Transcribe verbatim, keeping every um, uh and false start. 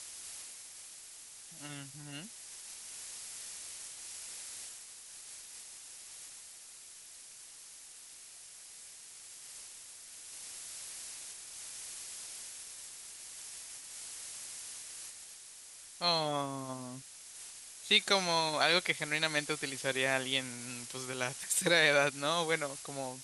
Ujú. Oh. Sí, como algo que genuinamente utilizaría alguien, pues, de la tercera edad, ¿no? Bueno, como